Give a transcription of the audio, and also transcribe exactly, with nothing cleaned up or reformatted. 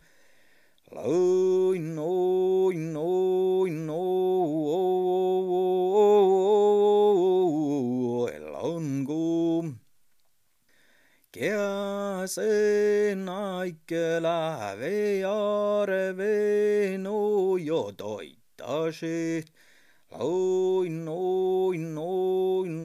Oi no no no elon go kea se naikela ve arve no yo doi tashi oi no no